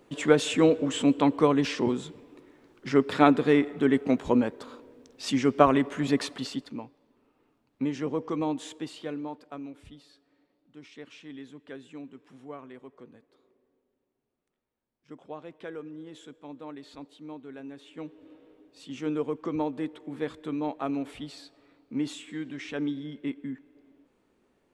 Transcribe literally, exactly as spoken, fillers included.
situation où sont encore les choses, je craindrais de les compromettre si je parlais plus explicitement. Mais je recommande spécialement à mon fils de chercher les occasions de pouvoir les reconnaître. Je croirais calomnier cependant les sentiments de la nation si je ne recommandais ouvertement à mon fils messieurs de Chamilly et Hue.